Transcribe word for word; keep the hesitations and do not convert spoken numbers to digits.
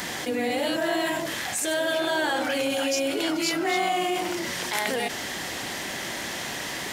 River, so lovely in Jermaine, and